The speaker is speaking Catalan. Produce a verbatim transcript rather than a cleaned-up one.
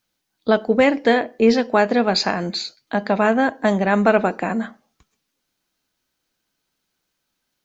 La coberta és a quatre vessants, acabada en gran barbacana.